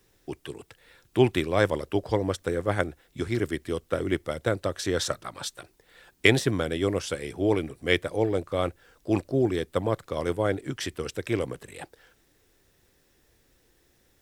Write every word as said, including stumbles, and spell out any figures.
Uttunut. Tultiin laivalla Tukholmasta ja vähän jo hirviti ottaa ylipäätään taksia satamasta. Ensimmäinen jonossa ei huolinut meitä ollenkaan, kun kuuli, että matka oli vain yksitoista kilometriä.